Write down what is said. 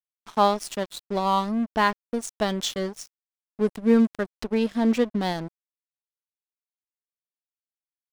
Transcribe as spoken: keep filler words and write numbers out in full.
hall stretched long, backless benches with room for three hundred men.